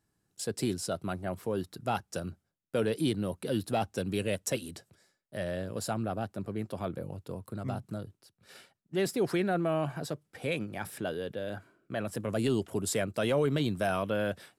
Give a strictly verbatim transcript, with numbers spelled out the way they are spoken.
se till så att man kan få ut vatten, både in och ut vatten vid rätt tid. Eh, och samla vatten på vinterhalvåret och kunna mm. vattna ut. Det är en stor skillnad med alltså, pengaflöde mellan till exempel vad djurproducenter. Jag i min värld